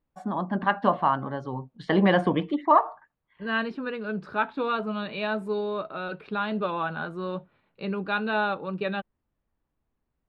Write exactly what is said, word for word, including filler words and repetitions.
und einen Traktor fahren oder so. Stelle ich mir das so richtig vor? Na, nicht unbedingt im Traktor, sondern eher so äh, Kleinbauern. Also in Uganda und generell